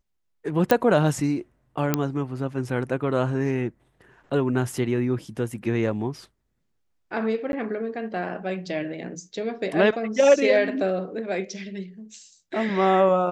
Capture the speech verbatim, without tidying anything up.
¿Vos te acordás así? Ahora más me puse a pensar, ¿te acordás de alguna serie o dibujito así que veíamos? A mí, por ejemplo, me encantaba Backyardigans. Yo me fui La al de Evangelion. concierto de Backyardigans. Amaba.